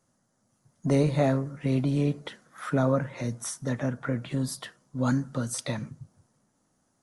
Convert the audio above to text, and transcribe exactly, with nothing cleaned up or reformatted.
They have radiate flower heads that are produced one per stem.